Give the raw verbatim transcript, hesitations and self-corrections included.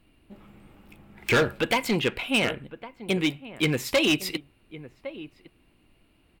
Sure. But that's in Japan. Sure. But that's in, in Japan. the in the States. In the, in the States. It,